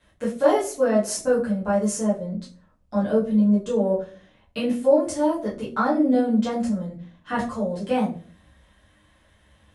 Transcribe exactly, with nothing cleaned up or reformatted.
The first words spoken by the servant, on opening the door, informed her that the unknown gentleman had called again.